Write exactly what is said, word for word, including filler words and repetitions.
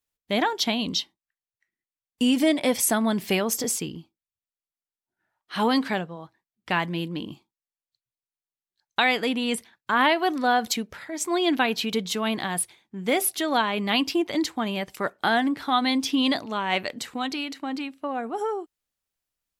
they don't change. Even if someone fails to see how incredible God made me. All right, ladies, I would love to personally invite you to join us this July nineteenth and twentieth for Uncommon Teen Live twenty twenty-four. Woohoo!